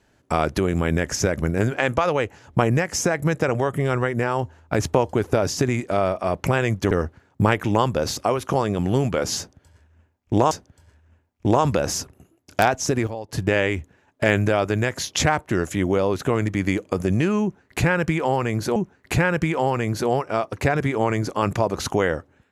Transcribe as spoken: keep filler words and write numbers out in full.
uh, doing my next segment. And, and by the way, my next segment that I'm working on right now, I spoke with uh, City uh, uh, Planning Director Mike Lumbus. I was calling him Lumbus. Lumbus at City Hall today. And uh, the next chapter, if you will, is going to be the uh, the new canopy awnings, oh, canopy awnings, uh, canopy awnings on Public Square.